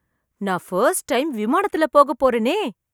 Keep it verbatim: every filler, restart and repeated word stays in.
நான் first time விமானத்துல போகப் போறேனே!